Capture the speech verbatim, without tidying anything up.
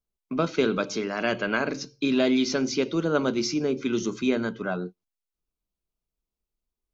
Va fer el batxillerat en arts i la llicenciatura de medicina i filosofia natural.